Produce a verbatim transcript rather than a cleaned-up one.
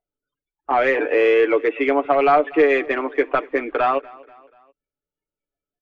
A ver, eh, lo que sí que hemos hablado es que tenemos que estar centrados